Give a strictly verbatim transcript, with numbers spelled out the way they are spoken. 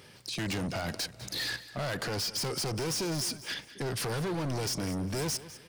Huge impact. All right, Chris. So, so this is, for everyone listening, this